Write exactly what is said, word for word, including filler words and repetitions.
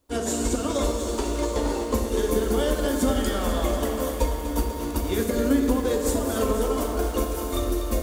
Saludos desde el Valle de la Insomnia y este es el ritmo de Summer.